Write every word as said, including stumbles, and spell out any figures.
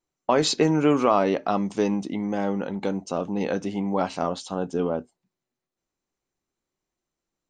Oes unrhyw rai am fynd i mewn yn gyntaf, neu ydy hi'n well aros tan y diwedd?